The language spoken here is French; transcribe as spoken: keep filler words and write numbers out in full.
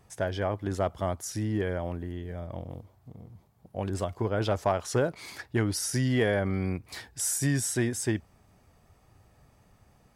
stagiaires, les apprentis, euh, on les... Euh, on, on les encourage à faire ça. Il y a aussi, euh, si c'est, c'est